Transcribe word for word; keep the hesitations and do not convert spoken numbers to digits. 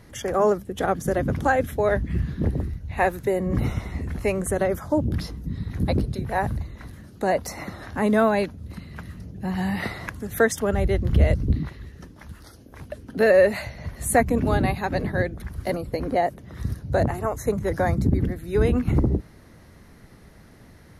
Actually, all of the jobs that I've applied for have been things that I've hoped I could do that. But I know I, uh, the first one I didn't get. The second one I haven't heard anything yet, but I don't think they're going to be reviewing